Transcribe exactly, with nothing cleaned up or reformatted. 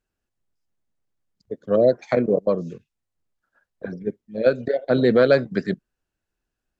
ذكريات حلوة برضو. الذكريات دي خلي بالك بتبقى